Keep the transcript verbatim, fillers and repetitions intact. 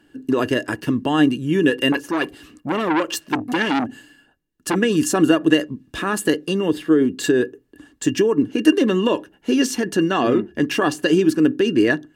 like a, a combined unit. And it's like, when I watched the game, to me, he sums up with that pass that Eno threw to to Jordan. He didn't even look. He just had to know mm. and trust that he was going to be there